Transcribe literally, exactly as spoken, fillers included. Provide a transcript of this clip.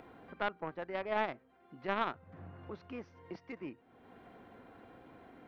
अस्पताल पहुंचा दिया गया है, जहां उसकी स्थिति